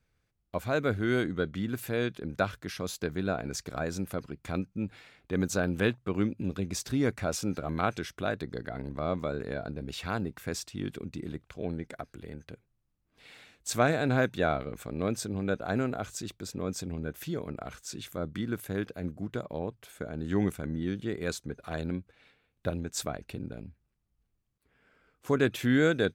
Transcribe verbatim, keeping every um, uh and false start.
Auf halber Höhe über Bielefeld, im Dachgeschoss der Villa eines greisen Fabrikanten, der mit seinen weltberühmten Registrierkassen dramatisch pleite gegangen war, weil er an der Mechanik festhielt und die Elektronik ablehnte. Zweieinhalb Jahre, von neunzehnhunderteinundachtzig bis neunzehnhundertvierundachtzig, war Bielefeld ein guter Ort für eine junge Familie, erst mit einem, dann mit zwei Kindern. Vor der Tür der